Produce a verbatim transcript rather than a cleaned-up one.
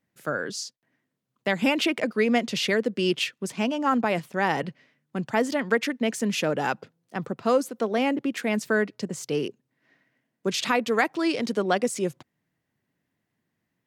furs. Their handshake agreement to share the beach was hanging on by a thread when President Richard Nixon showed up and proposed that the land be transferred to the state, which tied directly into the legacy of